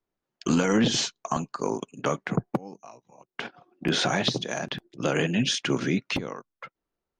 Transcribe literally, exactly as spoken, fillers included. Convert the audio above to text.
Larry's uncle, Doctor Paul Alport, decides that Larry needs to be cured.